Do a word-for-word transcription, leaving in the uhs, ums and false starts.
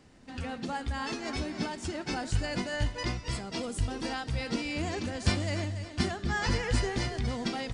Că banane nu-i place paștetă, s-a pus mândra pe die de ște, că mărește nu mai